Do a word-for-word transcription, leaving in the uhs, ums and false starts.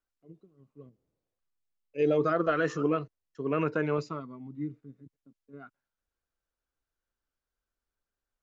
ممكن أوفلاين. إيه لو تعرض عليا شغلانة شغلانة تانية مثلا أبقى مدير في حتة بتاع.